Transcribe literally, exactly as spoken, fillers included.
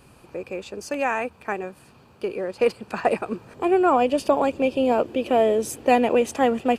vacation. So yeah, I kind of get irritated by them. I don't know, I just don't like making up because then it wastes time with my